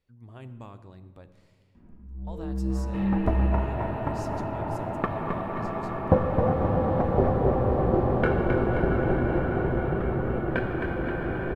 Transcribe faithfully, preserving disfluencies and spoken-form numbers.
mind-boggling, but all that to say, listen to websites like that.